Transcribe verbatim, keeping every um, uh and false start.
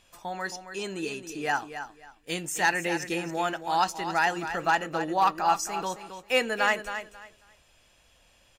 homers in the A T L. In Saturday's Game one, Austin Riley provided the walk-off single in the ninth.